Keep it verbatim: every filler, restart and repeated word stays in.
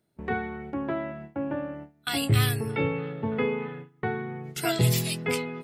I am prolific.